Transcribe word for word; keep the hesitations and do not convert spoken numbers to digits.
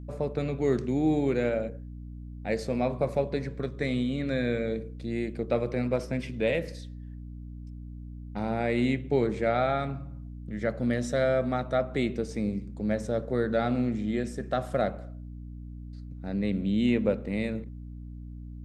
faltando gordura, aí somava com a falta de proteína, que, que eu tava tendo bastante déficit. Aí, pô, já, já começa a matar peito, assim, começa a acordar num dia, você tá fraco. Anemia batendo.